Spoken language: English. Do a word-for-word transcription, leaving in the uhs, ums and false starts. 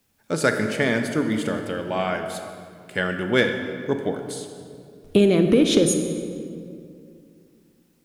a second chance to restart their lives. Karen DeWitt reports. In ambitious